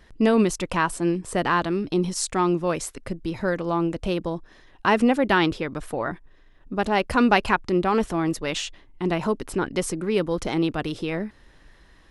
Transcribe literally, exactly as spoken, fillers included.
"No, Mister Casson," said Adam, in his strong voice that could be heard along the table. "I've never dined here before. But I come by Captain Donnithorne's wish, and I hope it's not disagreeable to anybody here."